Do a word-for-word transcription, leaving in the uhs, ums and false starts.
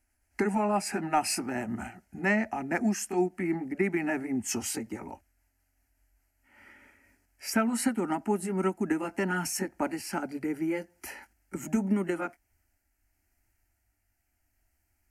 Trvala jsem na svém, ne a neustoupím, kdyby nevím, co se dělo. Stalo se to na podzim roku devatenáct set padesát devět, v dubnu devatenáct